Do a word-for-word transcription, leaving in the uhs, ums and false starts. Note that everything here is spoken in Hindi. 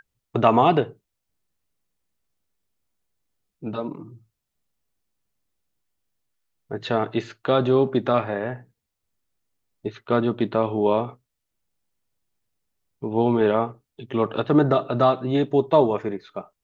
दामाद। दम अच्छा, इसका जो पिता है, इसका जो पिता हुआ वो मेरा इकलौता। अच्छा मैं दा, दा, ये पोता हुआ फिर इसका।